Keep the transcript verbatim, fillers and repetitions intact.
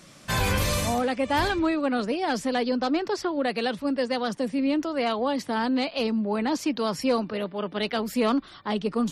Hola, ¿qué tal? Muy buenos días. El Ayuntamiento asegura que las fuentes de abastecimiento de agua están en buena situación, pero por precaución hay que consumir